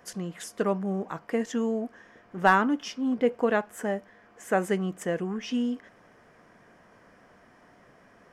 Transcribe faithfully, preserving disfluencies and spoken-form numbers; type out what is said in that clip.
ovocných stromů a keřů, vánoční dekorace, sazenice růží